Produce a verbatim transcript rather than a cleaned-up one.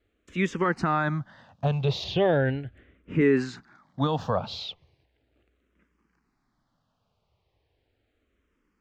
use of our time and discern His will for us.